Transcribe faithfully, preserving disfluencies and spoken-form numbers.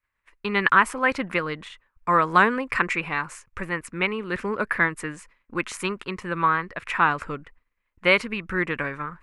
in an isolated village or a lonely country house presents many little occurrences which sink into the mind of childhood, there to be brooded over